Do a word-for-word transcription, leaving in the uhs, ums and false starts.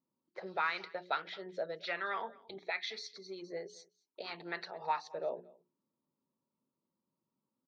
combined the functions of a general, infectious diseases, and mental hospital.